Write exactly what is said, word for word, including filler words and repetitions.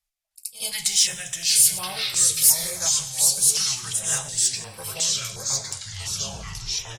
In addition, In addition smaller groups made up of specific personalities performed throughout the film.